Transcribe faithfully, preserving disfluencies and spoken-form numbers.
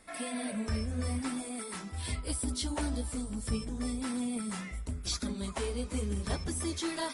Can't willing, it's such a wonderful feeling. इश्क में तेरे दिल रब से जुड़ा